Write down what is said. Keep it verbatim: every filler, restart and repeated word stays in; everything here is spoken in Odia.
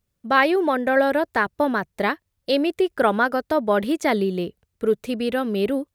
ବାୟୁମଣ୍ଡଳର ତାପମାତ୍ରା, ଏମିତି କ୍ରମାଗତ ବଢ଼ି ଚାଲିଲେ, ପୃଥିବୀର ମେରୁ